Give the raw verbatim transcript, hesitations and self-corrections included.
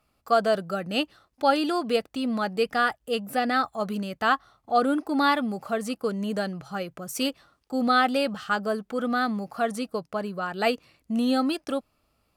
कदर गर्ने पहिलो व्यक्तिमध्येका एकजना अभिनेता अरुणकुमार मुखर्जीको निधन भएपछि कुमारले भागलपुरमा मुखर्जीको परिवारलाई नियमित रूपमा